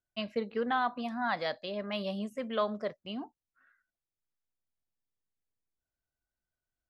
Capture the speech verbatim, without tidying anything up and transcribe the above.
फिर क्यों ना आप यहाँ आ जाते हैं, मैं यहीं से बिलोंग करती हूँ।